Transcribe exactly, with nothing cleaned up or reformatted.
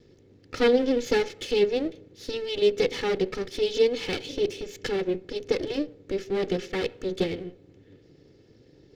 Calling himself Kevin, he related how the Caucasian had hit his car repeatedly before the fight began.